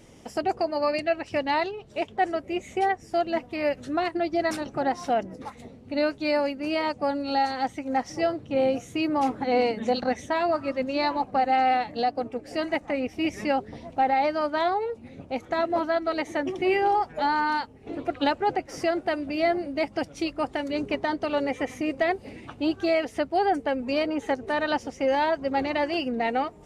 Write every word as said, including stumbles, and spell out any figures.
Nosotros como gobierno regional, estas noticias son las que más nos llenan el corazón. Creo que hoy día con la asignación que hicimos eh, del rezago que teníamos para la construcción de este edificio para Edo Down, estamos dándole sentido a la protección también de estos chicos también que tanto lo necesitan y que se puedan también insertar a la sociedad de manera digna, ¿no?